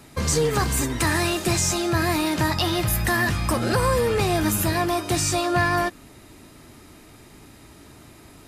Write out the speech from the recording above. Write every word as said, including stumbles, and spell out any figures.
血を伝えてしまえばいつかこの夢は覚めてしまう。